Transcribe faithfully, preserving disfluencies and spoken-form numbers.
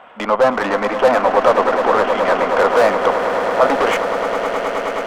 di novembre gli americani hanno votato per porre fine all'intervento. Al